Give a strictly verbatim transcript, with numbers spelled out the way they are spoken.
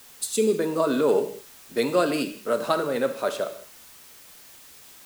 పశ్చిమ బెంగాల్లో బెంగాలీ ప్రధానమైన భాష.